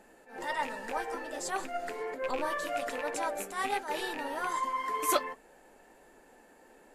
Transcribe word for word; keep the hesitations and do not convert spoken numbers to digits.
ただの思い込みでしょ。思い切って気持ちを伝えればいいのよ。そ